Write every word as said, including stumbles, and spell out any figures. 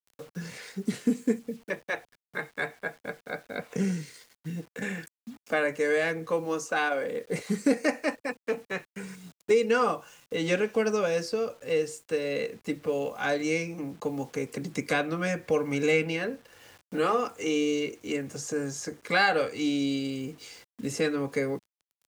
Para que vean cómo sabe. Sí, no, eh, yo recuerdo eso, este, tipo, alguien como que criticándome por millennial, ¿no? Y, y entonces, claro, y diciéndome que,